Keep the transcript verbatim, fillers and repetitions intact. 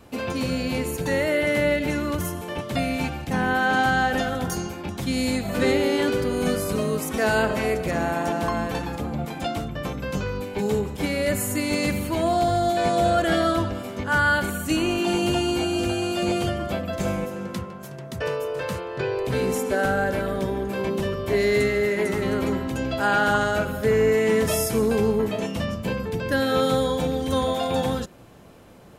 Que espelhos ficaram, que ventos os carregaram, porque se foram assim, estarão no teu avesso.